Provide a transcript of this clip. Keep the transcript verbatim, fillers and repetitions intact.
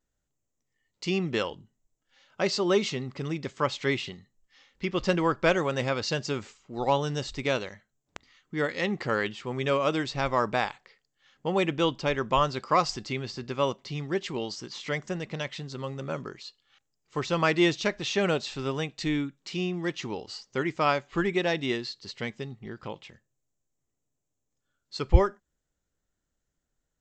Team build. Isolation can lead to frustration. People tend to work better when they have a sense of we're all in this together. We are encouraged when we know others have our back. One way to build tighter bonds across the team is to develop team rituals that strengthen the connections among the members. For some ideas, check the show notes for the link to Team Rituals, thirty-five pretty good ideas to strengthen your culture. Support.